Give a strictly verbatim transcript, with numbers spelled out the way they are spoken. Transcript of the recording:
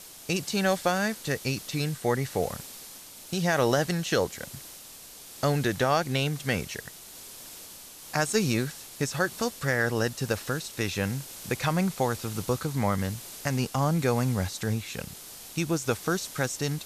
eighteen oh five to eighteen forty-four. He had eleven children. Owned a dog named Major. As a youth, his heartfelt prayer led to the first vision, the coming forth of the Book of Mormon, and the ongoing restoration. He was the first president